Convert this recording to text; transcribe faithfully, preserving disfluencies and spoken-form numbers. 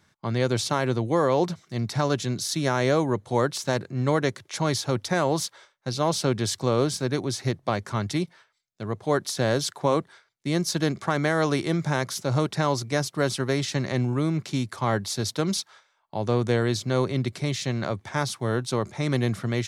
On the other side of the world, Intelligence C I O reports that Nordic Choice Hotels has also disclosed that it was hit by Conti. The report says, quote, "The incident primarily impacts the hotel's guest reservation and room key card systems. Although there is no indication of passwords or payment information